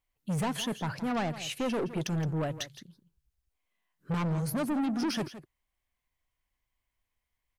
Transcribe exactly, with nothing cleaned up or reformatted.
i zawsze pachniała jak świeżo upieczone bułeczki. Mamo, znowu mi brzuszek